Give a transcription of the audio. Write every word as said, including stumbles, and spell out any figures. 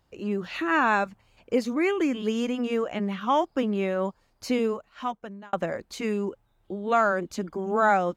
you have is really leading you and helping you to help another, to learn, to grow,